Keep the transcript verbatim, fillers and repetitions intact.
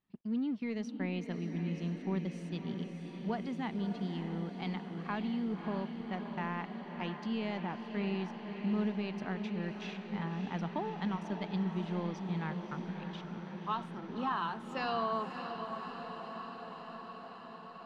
When you hear this phrase that we've been using for the city, what does that mean to you? And how do you hope that that idea, that phrase motivates our church um, as a whole and also the individuals in our congregation? Awesome. Yeah. So